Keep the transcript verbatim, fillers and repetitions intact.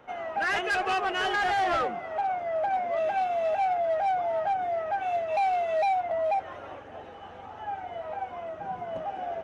చంద్రబాబు నాయకత్వం